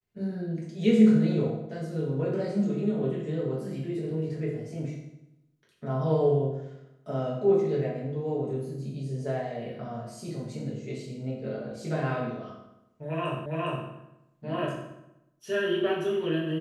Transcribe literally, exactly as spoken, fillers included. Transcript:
嗯，也许可能有，但是我也不太清楚，因为我就觉得我自己对这个东西特别感兴趣。然后，呃，过去的两年多，我就自己一直在呃系统性的学习那个西班牙语嘛。哇哇哇！嗯。现在一般中国人能